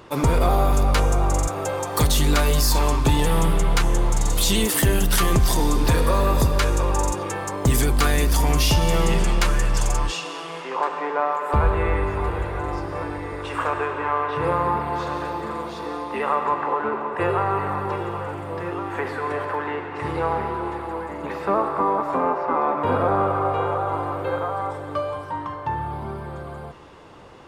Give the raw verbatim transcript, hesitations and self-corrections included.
Quand il a, il sent bien. Petit frère traîne trop dehors. Il veut pas être en chien. Il remplit la vallée. Petit frère devient géant. Il rabat pour le terrain. Fait sourire tous les clients. Il sort quand ça, ça meurt.